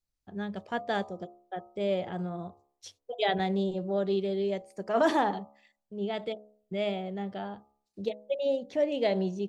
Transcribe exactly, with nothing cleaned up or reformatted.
なんかパターとか使って、あの、ちっこい穴にボール入れるやつとかは苦手で、なんか逆に距離が短